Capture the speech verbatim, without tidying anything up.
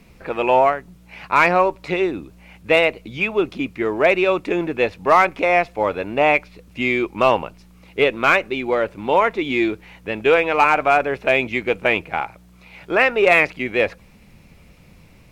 of the Lord. I hope, too, that you will keep your radio tuned to this broadcast for the next few moments. It might be worth more to you than doing a lot of other things you could think of. Let me ask you this.